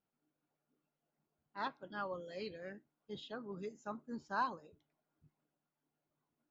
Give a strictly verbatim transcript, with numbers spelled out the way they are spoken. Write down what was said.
Half an hour later, his shovel hit something solid.